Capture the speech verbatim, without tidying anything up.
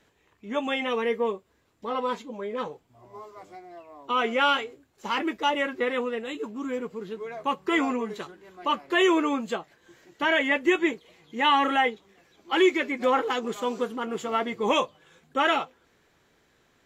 यो महिना भनेको मलमासको महिना हो। यहाँ धार्मिक कार्यहरू धेरै हुँदैन है, गुरुहरू फुर्सद पक्कै हुनुहुन्छ पक्कै हुनुहुन्छ तर यद्यपि यहाँहरूलाई अलिकति डर लाग्नु संकोच मान्नु स्वाभाविक हो। तर